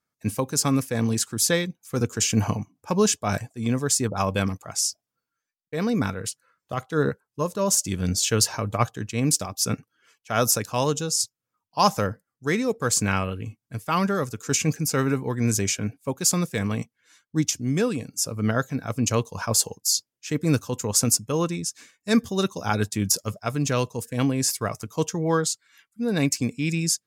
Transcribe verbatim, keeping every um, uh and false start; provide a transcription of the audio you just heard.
and Focus on the Family's Crusade for the Christian Home, published by the University of Alabama Press. Family Matters, Doctor Lovedahl Stevens shows how Doctor James Dobson, child psychologist, author, radio personality, and founder of the Christian conservative organization Focus on the Family, reached millions of American evangelical households, shaping the cultural sensibilities and political attitudes of evangelical families throughout the culture wars from the nineteen eighties